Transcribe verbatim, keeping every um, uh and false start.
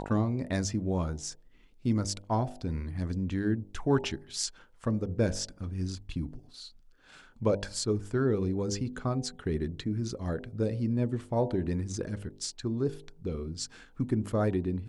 Strong as he was, he must often have endured tortures from the best of his pupils. But so thoroughly was he consecrated to his art that he never faltered in his efforts to lift those who confided in